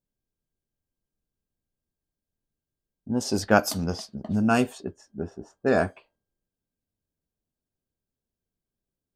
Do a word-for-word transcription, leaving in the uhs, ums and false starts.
And this has got some, this, the knife, it's, this is thick.